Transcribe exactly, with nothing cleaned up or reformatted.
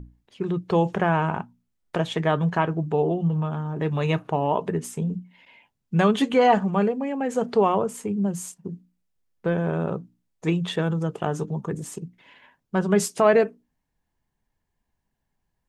que lutou para para chegar num cargo bom numa Alemanha pobre, assim. Não de guerra, uma Alemanha mais atual, assim, mas ah, vinte anos atrás, alguma coisa assim. Mas uma história.